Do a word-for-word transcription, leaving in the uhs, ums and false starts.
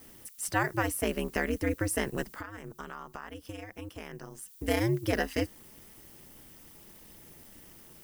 Start by saving thirty-three percent with Prime on all body care and candles. Then get a fifty